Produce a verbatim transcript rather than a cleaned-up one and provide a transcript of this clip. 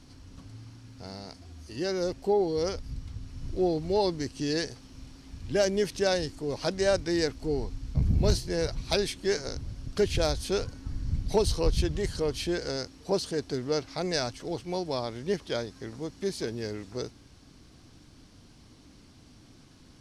يلا كوه ومو بكي لا نفتاني كوه حد يدير كوه مثل حلش قشاس خوش خوش ديك خوش خوش خيتر حني عش اسمه بار نفتاني كل بود بيسنير بود